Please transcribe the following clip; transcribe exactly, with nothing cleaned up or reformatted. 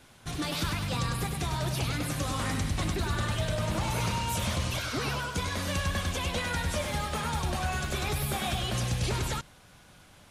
My heart yells, let's go transform and fly away. We will dance through the danger until the world is saved. Can't stop.